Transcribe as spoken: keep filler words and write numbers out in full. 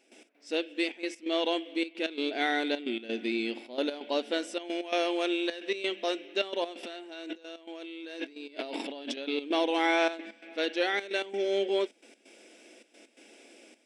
سبح اسم ربك الأعلى الذي خلق فسوى والذي قدر فهدى والذي أخرج المرعى فجعله غثاء